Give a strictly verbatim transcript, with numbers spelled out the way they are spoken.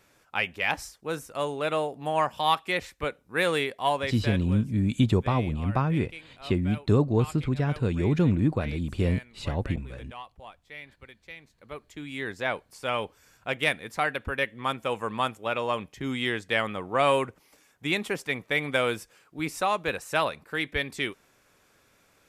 I guess was a little more hawkish, but really all they said was 季羡林于一九八五年八月写于德国斯图加特邮政旅馆的一篇小品文。About two years out. So again, it's hard to predict month over month, let alone two years down the road. The interesting thing, though, is we saw a bit of selling creep into